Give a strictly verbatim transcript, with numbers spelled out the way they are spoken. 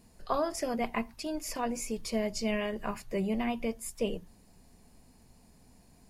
Also the Acting Solicitor General of the United States.